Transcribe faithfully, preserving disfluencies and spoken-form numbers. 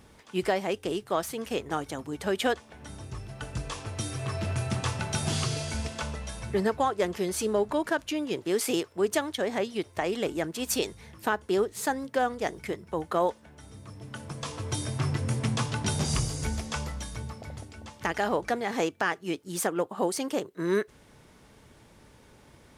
預計喺幾個星期內就會推出。聯合國人權事務高級專員表示，會爭取喺月底離任之前發表新疆人權報告。大家好，今日係八月二十六號星期五。